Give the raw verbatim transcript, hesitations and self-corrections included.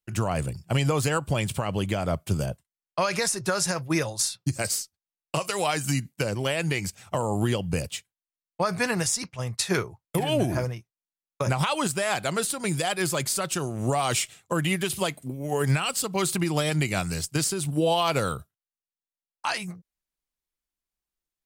driving. I mean, those airplanes probably got up to that. Oh, I guess it does have wheels. Yes. Otherwise, the, the landings are a real bitch. Well, I've been in a seaplane, too. You didn't have any, but. Now, how is that? I'm assuming that is like such a rush. Or do you just like, we're not supposed to be landing on this. This is water. I